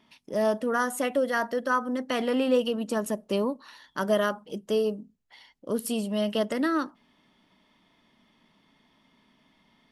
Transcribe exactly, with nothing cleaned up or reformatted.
अ, थोड़ा सेट हो जाते हो तो आप उन्हें पैरेलली लेके भी चल सकते हो। अगर आप इतने उस चीज में कहते हैं ना।